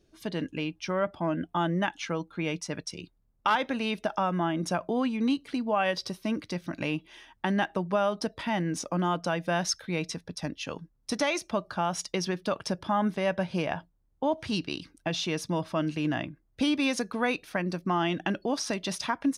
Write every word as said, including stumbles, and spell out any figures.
confidently draw upon our natural creativity. I believe that our minds are all uniquely wired to think differently and that the world depends on our diverse creative potential. Today's podcast is with Doctor Parmveer Bahia, or P B, as she is more fondly known. P B is a great friend of mine and also just happens